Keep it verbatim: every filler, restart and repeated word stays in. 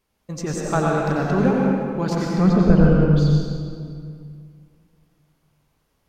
Referències a la literatura o escriptors de terror rus.